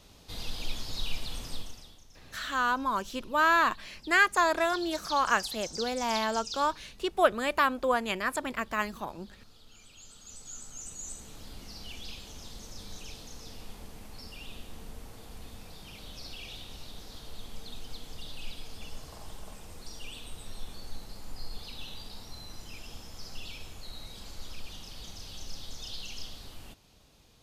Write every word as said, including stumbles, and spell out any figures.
ค่ะหมอคิดว่าน่าจะเริ่มมีคออักเสบด้วยแล้วแล้วก็ที่ปวดเมื่อยตามตัวเนี่ยน่าจะเป็นอาการของ